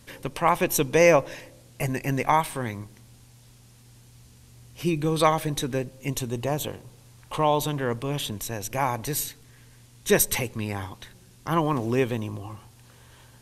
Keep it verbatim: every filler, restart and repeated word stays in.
the prophets of Baal and the, and the offering, he goes off into the into the desert, crawls under a bush and says, God, just, just take me out. I don't want to live anymore.